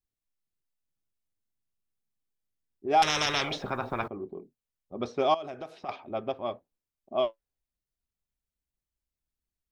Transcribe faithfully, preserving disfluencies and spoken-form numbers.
لا لا لا لا، ميسي خد احسن لاعب في البطوله. بس اه الهداف صح، الهداف اه اه